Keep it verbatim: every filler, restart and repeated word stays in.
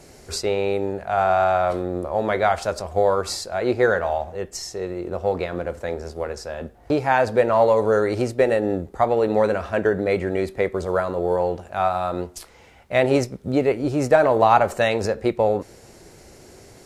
Seeing, um, oh my gosh, that's a horse. Uh, you hear it all. It's it, the whole gamut of things is what is said. He has been all over. He's been in probably more than one hundred major newspapers around the world. Um, and he's he's done a lot of things that people